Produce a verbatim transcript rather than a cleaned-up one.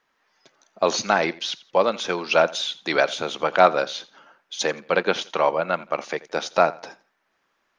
Els naips poden ser usats diverses vegades, sempre que es troben en perfecte estat.